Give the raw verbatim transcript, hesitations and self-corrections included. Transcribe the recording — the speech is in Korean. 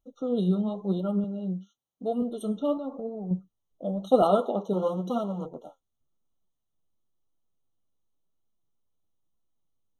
그 이용하고 이러면은 몸도 좀 편하고 어, 더 나을 것 같아요. 원터하는 것보다.